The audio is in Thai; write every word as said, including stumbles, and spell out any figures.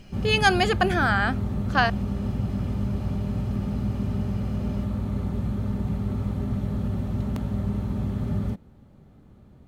พี่เงินไม่ใช่ปัญหาค่ะ